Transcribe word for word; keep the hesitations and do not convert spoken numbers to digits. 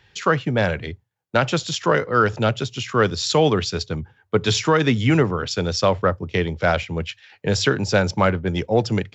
destroy humanity, not just destroy Earth, not just destroy the solar system, but destroy the universe in a self-replicating fashion, which in a certain sense might have been the ultimate